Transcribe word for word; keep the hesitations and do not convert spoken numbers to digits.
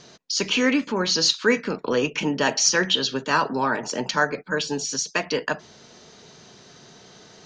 Security forces frequently conduct searches without warrants and target persons suspected of